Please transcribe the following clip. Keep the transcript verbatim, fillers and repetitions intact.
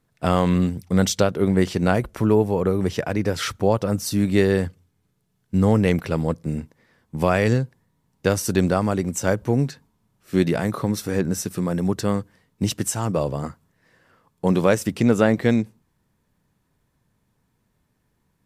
Ähm, und anstatt irgendwelche Nike-Pullover oder irgendwelche Adidas-Sportanzüge, No-Name-Klamotten, weil das zu dem damaligen Zeitpunkt für die Einkommensverhältnisse für meine Mutter nicht bezahlbar war. Und du weißt, wie Kinder sein können.